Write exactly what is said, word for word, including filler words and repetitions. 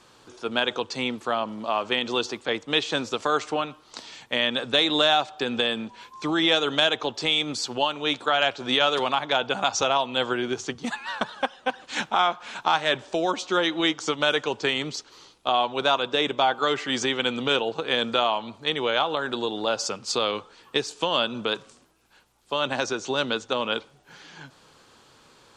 The medical team from uh, Evangelistic Faith Missions, the first one, and they left, and then three other medical teams one week right after the other. When I got done, I said, I'll never do this again. I, I had four straight weeks of medical teams um, without a day to buy groceries even in the middle. And um, anyway, I learned a little lesson. So it's fun, but fun has its limits, don't it?